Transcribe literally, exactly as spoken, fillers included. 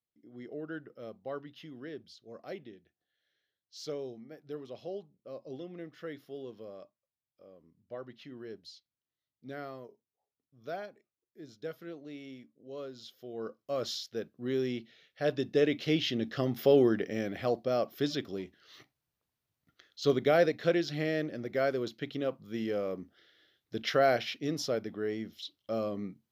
we ordered uh, barbecue ribs, or I did. So there was a whole uh, aluminum tray full of uh, um, barbecue ribs. Now, that is definitely was for us that really had the dedication to come forward and help out physically. So the guy that cut his hand and the guy that was picking up the um, the trash inside the graves, um,